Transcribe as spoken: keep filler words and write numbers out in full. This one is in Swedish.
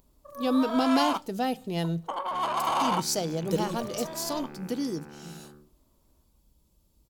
Ja, man märkte verkligen det du säger. De här hade ett sånt driv.